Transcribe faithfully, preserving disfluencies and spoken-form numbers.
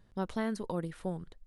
My plans were already formed.